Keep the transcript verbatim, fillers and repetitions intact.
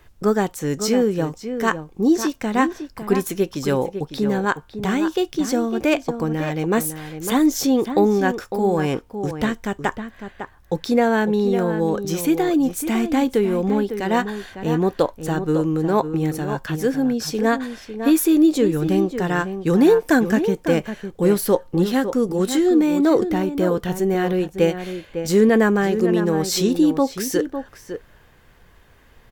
ごがつじゅうよっかにじから国立劇場沖縄大劇場で行われます三線音楽公演歌方。沖縄民謡を次世代に伝えたいという思いから、えー、元ザ・ブームの宮沢和文氏がへいせいにじゅうよねんからよねんかんかけておよそにひゃくごじゅうめいの歌い手を訪ね歩いてじゅうななまい組の シーディー ボックス